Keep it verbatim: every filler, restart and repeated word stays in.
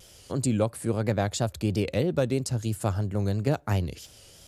und die Lokführergewerkschaft G D L bei den Tarifverhandlungen geeinigt.